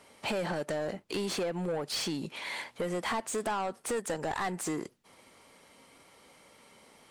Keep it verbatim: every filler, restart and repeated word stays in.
配合的一些默契，就是他知道这整个案子